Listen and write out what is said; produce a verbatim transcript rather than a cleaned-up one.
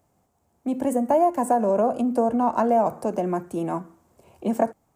Mi presentai a casa loro intorno alle otto del mattino. Il fratello